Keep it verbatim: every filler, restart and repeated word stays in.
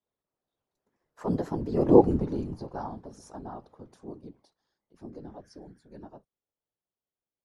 Funde von Biologen belegen sogar, dass es eine Art Kultur gibt, die von Generation zu Generation